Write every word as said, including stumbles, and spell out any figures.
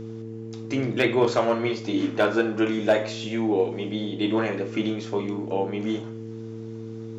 think let go of someone means they doesn't really likes you, or maybe they don't have the feelings for you, or maybe